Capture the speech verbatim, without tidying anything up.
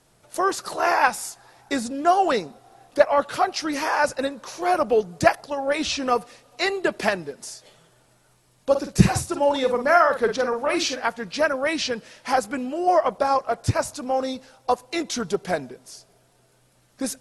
First class is knowing that our country has an incredible declaration of independence. But the testimony of America, generation after generation, has been more about a testimony of interdependence. This